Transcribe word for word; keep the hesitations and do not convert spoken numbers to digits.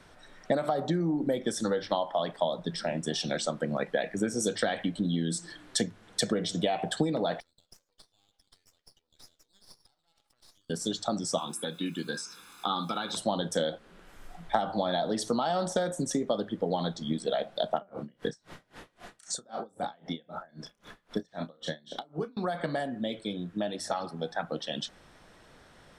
And if I do make this an original, I'll probably call it the transition or something like that, because this is a track you can use to, to bridge the gap between electric. There's tons of songs that do do this, um, but I just wanted to have one at least for my own sets and see if other people wanted to use it. I, I thought I would make this. So that was the idea behind the tempo change. I wouldn't recommend making many songs with a tempo change.